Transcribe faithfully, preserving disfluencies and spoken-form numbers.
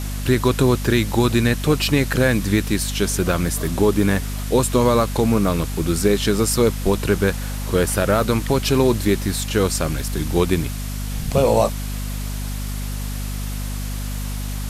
Prije gotovo tri godine, točnije krajem dvije tisuće sedamnaeste. godine, osnovala komunalno poduzeće za svoje potrebe koje je sa radom počelo u dvije tisuće osamnaestoj. godini. Pa je ovako.